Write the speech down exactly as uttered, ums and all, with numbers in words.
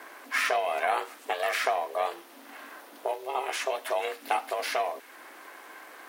Sara eller saga. Och var så tungt att och saga.